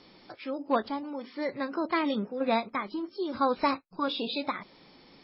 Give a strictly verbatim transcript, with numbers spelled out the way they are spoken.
如果詹姆斯能够带领湖人打进季后赛，或许是打